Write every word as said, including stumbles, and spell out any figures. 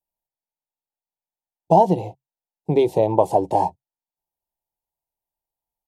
Padre, dice en voz alta.